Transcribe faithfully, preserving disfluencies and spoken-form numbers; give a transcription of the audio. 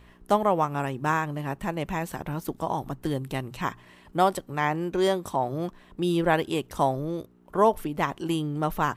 ต้องระวังอะไรบ้างนะคะท่านในแพทย์สาธารณสุขก็ออกมาเตือนกันค่ะนอกจากนั้นเรื่องของมีรายละเอียดของโรคฝีดาษลิงมาฝาก